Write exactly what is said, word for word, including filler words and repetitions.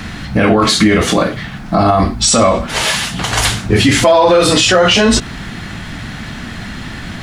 and it works beautifully. Um, so if you follow those instructions,